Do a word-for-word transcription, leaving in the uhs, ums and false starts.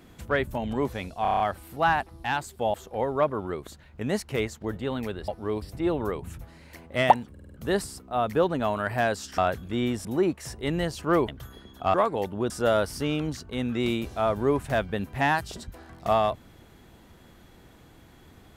Spray foam roofing are flat asphalt or rubber roofs. In this case, we're dealing with a roof, steel roof. And this uh, building owner has uh, these leaks in this roof. Uh, struggled with uh, seams in the uh, roof have been patched. Uh,